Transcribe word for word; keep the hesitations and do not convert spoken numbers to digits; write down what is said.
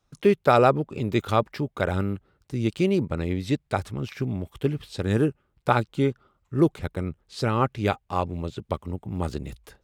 تُہۍ تالابُک انتخاب چھِو کران تہٕ یقینی بنٲیِو زِ تتھ منٛز چھِ مُختٔلِف ژھرٛنٮ۪ر تاکہ لوٗکھ ہٮ۪کَن سرٛانٛٹھ یا آبہٕ منٛزٕ پکنُک مَزٕ نِتھ۔